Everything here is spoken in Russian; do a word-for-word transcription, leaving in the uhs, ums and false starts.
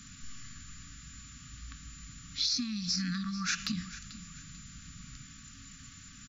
все единорожки.